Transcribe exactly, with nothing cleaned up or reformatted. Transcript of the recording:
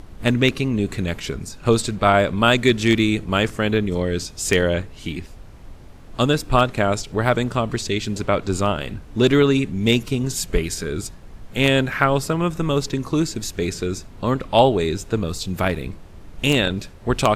and Making New Connections, hosted by my good Judy, my friend and yours, Sarah Heath. On this podcast, we're having conversations about design, literally making spaces, and how some of the most inclusive spaces aren't always the most inviting. And we're talking